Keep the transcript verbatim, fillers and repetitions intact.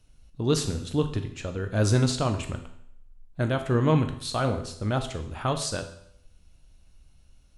The listeners looked at each other as in astonishment, and after a moment of silence the master of the house said,